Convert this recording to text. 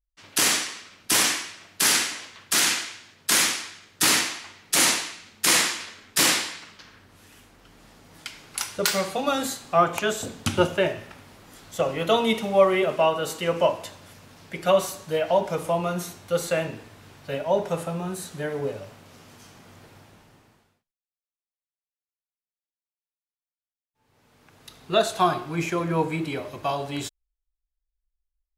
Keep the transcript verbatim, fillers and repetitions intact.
The performance are just the thing. So you don't need to worry about the steel bolt because they all performance the same. They all performance very well. Last time we showed you a video about this